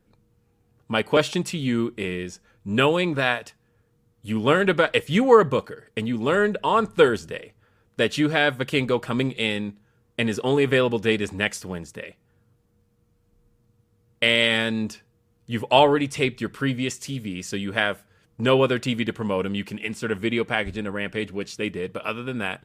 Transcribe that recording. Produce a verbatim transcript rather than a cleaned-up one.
My question to you is, knowing that you learned about, if you were a booker and you learned on Thursday that you have Vikingo coming in and his only available date is next Wednesday, and you've already taped your previous T V, so you have no other T V to promote him. You can insert a video package into Rampage, which they did, but other than that,